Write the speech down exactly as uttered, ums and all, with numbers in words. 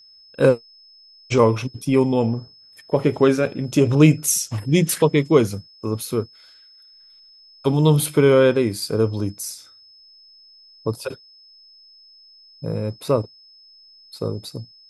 Ah, jogos, metia o nome, qualquer coisa, e metia Blitz, Blitz qualquer coisa, estás a perceber? Como o nome superior era isso, era Blitz. Pode ser? É pesado, pesado, é pesado.